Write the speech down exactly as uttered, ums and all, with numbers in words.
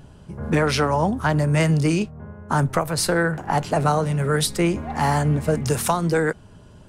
Bergeron. I'm a Mendy. I'm professor at Laval University and the founder